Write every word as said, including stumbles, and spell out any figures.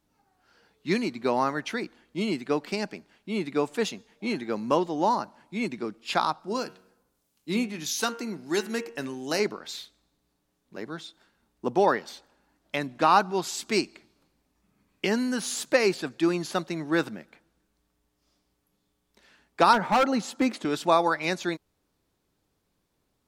You need to go on retreat. You need to go camping. You need to go fishing. You need to go mow the lawn. You need to go chop wood. You need to do something rhythmic and laborious. Laborious? Laborious. And God will speak in the space of doing something rhythmic. God hardly speaks to us while we're answering